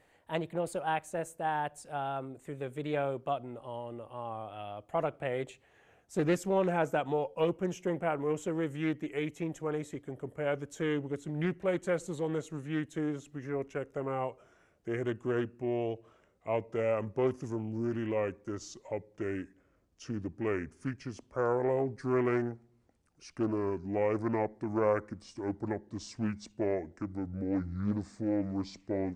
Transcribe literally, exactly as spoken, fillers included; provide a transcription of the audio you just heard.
And you can also access that um, through the video button on our uh, product page. So this one has that more open string pattern. We also reviewed the eighteen twenty, so you can compare the two. We've got some new play testers on this review too, so be sure to check them out. They hit a great ball out there, and both of them really like this update to the blade. Features parallel drilling. It's gonna liven up the rackets, open up the sweet spot, give a more uniform response.